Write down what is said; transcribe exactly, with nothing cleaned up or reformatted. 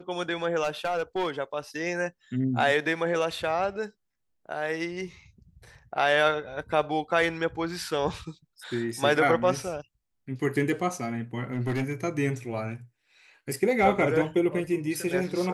como eu dei uma relaxada, pô, já passei, né? Aí Uhum. eu dei uma relaxada, aí, aí a- acabou caindo minha posição. Sei, sei. Mas deu Ah, pra mas passar. o importante é passar, né? O importante é estar dentro lá, né? Mas que legal, cara. Agora, Então, pelo que eu entendi, você já semestre entrou na só.